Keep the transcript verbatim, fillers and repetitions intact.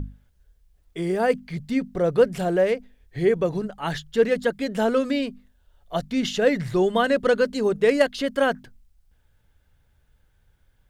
ए I किती प्रगत झालंय हे बघून आश्चर्यचकित झालो मी. अतिशय जोमाने प्रगती होतेय या क्षेत्रात.